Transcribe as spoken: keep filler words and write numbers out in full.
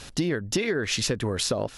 "Dear, dear," she said to herself,